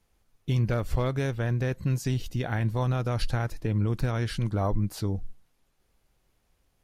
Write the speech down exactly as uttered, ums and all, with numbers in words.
In der Folge wendeten sich die Einwohner der Stadt dem lutherischen Glauben zu.